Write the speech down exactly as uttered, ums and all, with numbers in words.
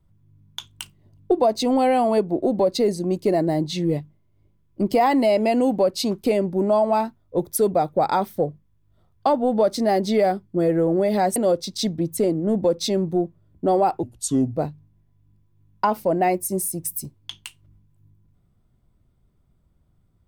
Ụbọchị Nnwereonwe bụ ụbọchị ezumike na Naịjirịa, nke a na-eme n'ụbọchị nke mbụ n'ọnwa Ọktoba kwa afọ. Ọ bụ ụbọchị Naịjirịa nwere onwe ha site n'ọchịchị Britain n'ụbọchị mbụ n'ọnwa Ọktoba, afọ nineteen sixty.